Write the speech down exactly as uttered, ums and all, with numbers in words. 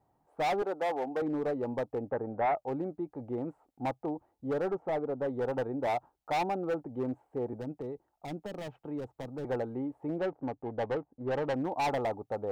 ಸಾವಿರದ ಒಂಬೈನೂರ ಎಂಬತ್ತೆಂಟರಿಂದ Olympic games ಮತ್ತು ಎರಡು ಸಾವಿರದ ಎರಡರಿಂದ ಕಾಮನ್ವೆಲ್ತ್ ಗೇಮ್ಸ್ ಸೇರಿದಂತೆ ಅಂತಾರಾಷ್ಟ್ರೀಯ ಸ್ಪರ್ಧೆಗಳಲ್ಲಿ ಸಿಂಗಲ್ಸ್ ಮತ್ತು ಡಬಲ್ಸ್ ಎರಡನ್ನೂ ಆಡಲಾಗುತ್ತದೆ.